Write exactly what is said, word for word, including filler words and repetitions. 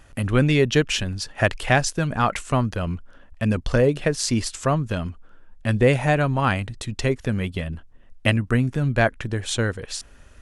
And when the Egyptians had cast them out from them, and the plague had ceased from them, and they had a mind to take them again, and bring them back to their service,